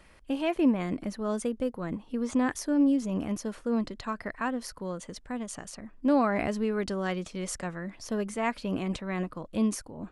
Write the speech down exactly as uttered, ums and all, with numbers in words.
A heavy man as well as a big one, he was not so amusing and so fluent to talk her out of school as his predecessor, nor, as we were delighted to discover, so exacting and tyrannical in school.